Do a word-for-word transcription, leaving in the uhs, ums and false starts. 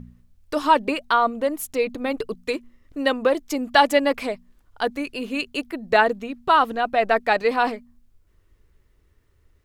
ਤੁਹਾਡੇ ਆਮਦਨ ਸਟੇਟਮੈਂਟ ਉੱਤੇ ਨੰਬਰ ਚਿੰਤਾਜਨਕ ਹੈ, ਅਤੇ ਇਹ ਇੱਕ ਡਰ ਦੀ ਭਾਵਨਾ ਪੈਦਾ ਕਰ ਰਿਹਾ ਹੈ।